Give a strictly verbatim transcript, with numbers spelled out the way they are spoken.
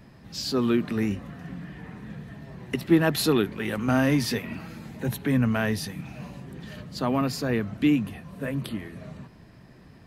Absolutely. It's been absolutely amazing. That's been amazing. So I want to say a big thank you